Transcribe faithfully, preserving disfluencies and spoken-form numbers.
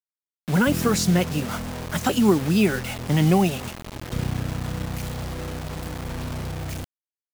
When I first met you, I thought you were weird and annoying.